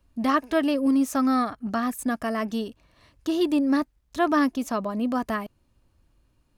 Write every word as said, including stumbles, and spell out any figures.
डाक्टरले उनीसँग बाँच्नका लागि केही दिन मात्र बाँकी छ भनी बताए।